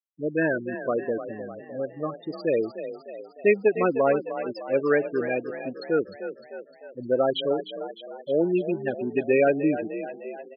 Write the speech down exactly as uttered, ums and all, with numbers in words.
Madame, replied D'Artagnan, I have naught to say, save that my life is ever at your Majesty's service, and that I shall only be happy the day I leave it.